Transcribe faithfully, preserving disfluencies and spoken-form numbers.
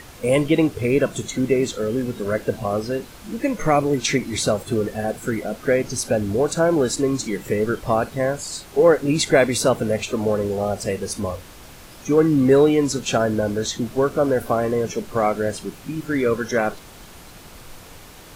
and getting paid up to two days early with direct deposit, you can probably treat yourself to an ad-free upgrade to spend more time listening to your favorite podcasts, or at least grab yourself an extra morning latte this month. Join millions of Chime members who work on their financial progress with fee-free overdraft